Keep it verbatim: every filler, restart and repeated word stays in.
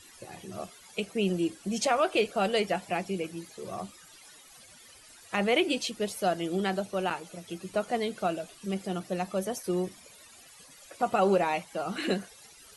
esterno. E quindi diciamo che il collo è già fragile di suo. Avere dieci persone, una dopo l'altra, che ti toccano il collo, che ti mettono quella cosa su, fa paura, ecco.